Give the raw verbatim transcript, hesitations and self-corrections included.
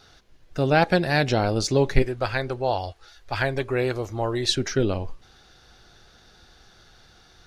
The Lapin Agile is located behind the wall, behind the grave of Maurice Utrillo.